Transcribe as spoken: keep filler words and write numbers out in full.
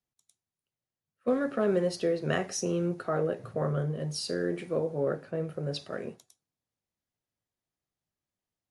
Former Prime Ministers Maxime Carlett-Corman and Serge Vohor came from this party.